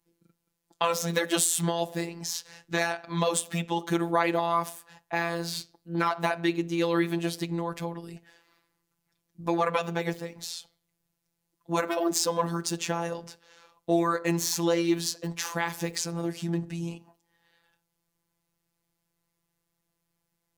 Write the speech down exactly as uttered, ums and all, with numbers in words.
Honestly, they're just small things that most people could write off as not that big a deal or even just ignore totally. But what about the bigger things? What about when someone hurts a child or enslaves and traffics another human being?